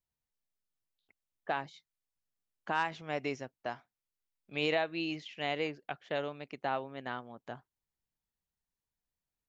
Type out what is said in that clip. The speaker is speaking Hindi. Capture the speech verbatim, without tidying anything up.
काश, काश मैं दे सकता, मेरा भी इस सुनहरे अक्षरों में किताबों में नाम होता।